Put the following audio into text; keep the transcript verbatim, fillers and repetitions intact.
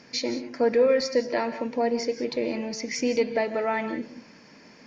Kauduro stood down from party secretary and was succeeded by Barani.